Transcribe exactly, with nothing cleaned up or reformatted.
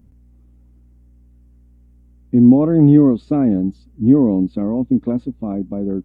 In modern neuroscience, neurons are often classified by their